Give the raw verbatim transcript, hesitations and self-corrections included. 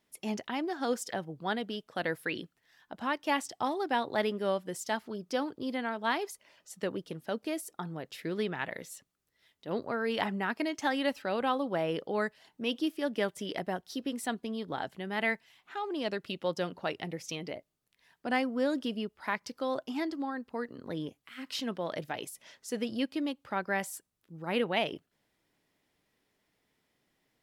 and I'm the host of Wanna Be Clutter-Free, a podcast all about letting go of the stuff we don't need in our lives so that we can focus on what truly matters. Don't worry, I'm not going to tell you to throw it all away or make you feel guilty about keeping something you love, no matter how many other people don't quite understand it. But I will give you practical and, more importantly, actionable advice so that you can make progress right away.